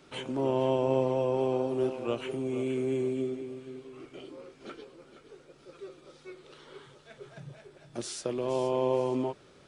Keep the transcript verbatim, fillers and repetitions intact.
الرحمن الرحيم السلام